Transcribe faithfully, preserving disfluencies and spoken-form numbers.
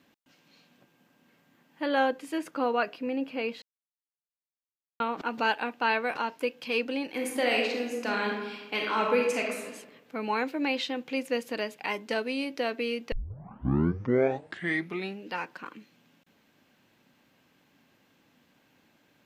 Hello, this is Cobalt Communications about our fiber optic cabling installations done in Aubrey, Texas. For more information, please visit us at w w w dot cobalt cabling dot com.